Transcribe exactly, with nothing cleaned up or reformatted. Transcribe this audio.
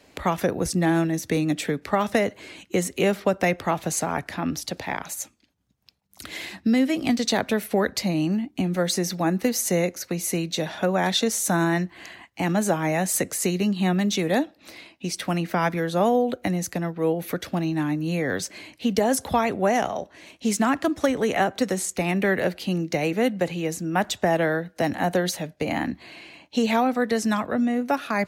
prophet was known as being a true prophet is if what they prophesy comes to pass. Moving into chapter fourteen, in verses one through six, we see Jehoash's son, Amaziah, succeeding him in Judah. He's twenty-five years old and is going to rule for twenty-nine years. He does quite well. He's not completely up to the standard of King David, but he is much better than others have been. He, however, does not remove the high